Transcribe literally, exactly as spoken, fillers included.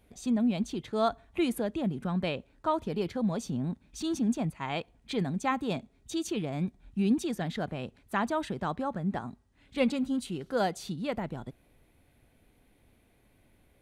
新能源汽车、绿色电力装备、高铁列车模型、新型建材、智能家电、机器人、云计算设备、杂交水稻标本等，认真听取各企业代表的。